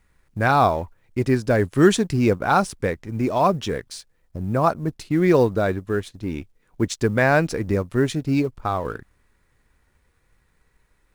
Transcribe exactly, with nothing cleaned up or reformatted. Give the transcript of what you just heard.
Now, it is diversity of aspect in the objects, and not material diversity, which demands a diversity of power.